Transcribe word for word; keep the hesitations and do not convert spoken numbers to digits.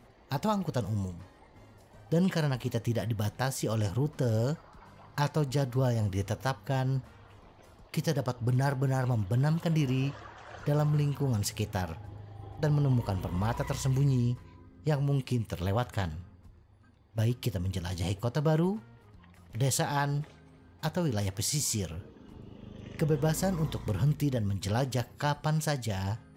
atau angkutan umum. Dan karena kita tidak dibatasi oleh rute atau jadwal yang ditetapkan, kita dapat benar-benar membenamkan diri dalam lingkungan sekitar dan menemukan permata tersembunyi yang mungkin terlewatkan. Baik kita menjelajahi kota baru, pedesaan, atau wilayah pesisir. Kebebasan untuk berhenti dan menjelajah kapan saja